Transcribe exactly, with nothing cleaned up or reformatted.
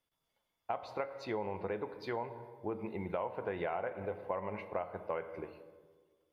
Abstraktion und Reduktion wurden im Laufe der Jahre in der Formensprache deutlich.